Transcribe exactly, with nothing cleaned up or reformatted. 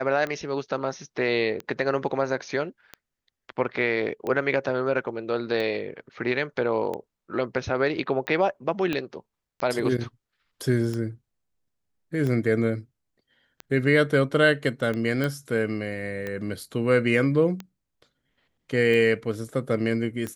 La verdad a mí sí me gusta más este, que tengan un poco más de acción, porque una amiga también me recomendó el de Frieren, pero lo empecé a ver y como que va, va muy lento, para mi Sí, gusto. sí, sí, sí, sí, se entiende. Y fíjate, otra que también este me, me estuve viendo, que pues esta también de que